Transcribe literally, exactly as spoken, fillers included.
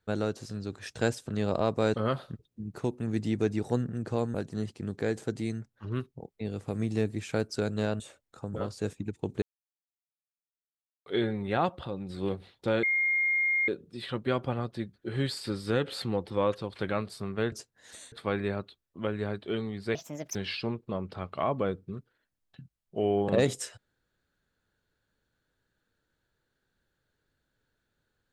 Weil Leute sind so gestresst von ihrer Arbeit, Aha. müssen gucken, wie die über die Runden kommen, weil die nicht genug Geld verdienen, Mhm. um ihre Familie gescheit zu ernähren, kommen auch Ja. sehr viele Probleme. In Japan so. Da, ich glaube, Japan hat die höchste Selbstmordrate auf der ganzen Welt, weil die hat, weil die halt irgendwie sechzehn, siebzehn Stunden am Tag arbeiten. Und Echt?